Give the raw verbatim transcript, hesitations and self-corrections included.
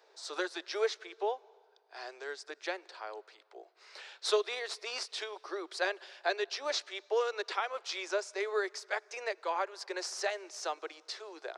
So there's the Jewish people, and there's the Gentile people. So there's these two groups. And, and the Jewish people in the time of Jesus, they were expecting that God was going to send somebody to them.